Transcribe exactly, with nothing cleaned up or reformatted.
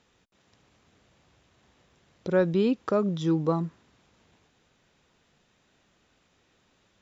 пробей как дзюба